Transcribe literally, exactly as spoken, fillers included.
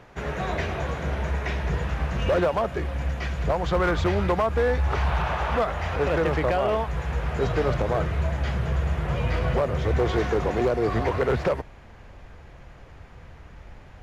Vaya mate. Vamos a ver el segundo mate. Bueno, este no está mal. Este no está mal. Bueno, nosotros entre comillas decimos que no está mal.